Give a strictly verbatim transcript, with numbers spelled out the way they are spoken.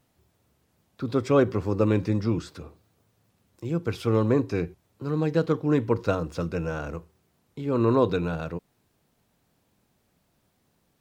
Tutto ciò è profondamente ingiusto. Io personalmente non ho mai dato alcuna importanza al denaro. Io non ho denaro.